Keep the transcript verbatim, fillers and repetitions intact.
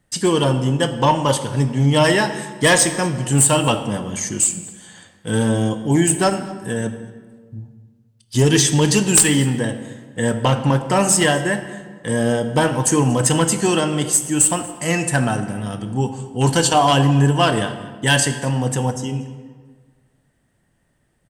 öğrendiğinde bambaşka, hani dünyaya gerçekten bütünsel bakmaya başlıyorsun. Ee, o yüzden e, yarışmacı düzeyinde e, bakmaktan ziyade e, ben atıyorum matematik öğrenmek istiyorsan en temelden abi, bu ortaçağ alimleri var ya, gerçekten matematiğin